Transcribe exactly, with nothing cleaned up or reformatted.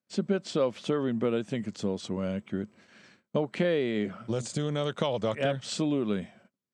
It's a bit self-serving, but I think it's also accurate. Okay. Let's do another call, Doctor. Absolutely.